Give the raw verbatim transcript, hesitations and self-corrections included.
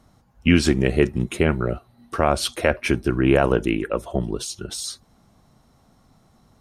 Using a hidden camera, Pross captured the reality of homelessness.